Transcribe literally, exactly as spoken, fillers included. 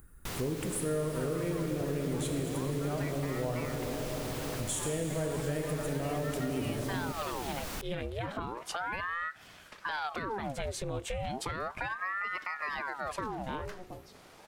Go to Pharaoh early in the morning as he is going out on the water, and stand by the bank of the Nile to meet him. 二零一號前面，啊，民政事務專員陳家上眼。